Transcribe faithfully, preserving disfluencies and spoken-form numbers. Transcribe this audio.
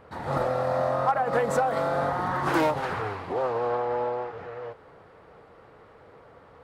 I don't think so.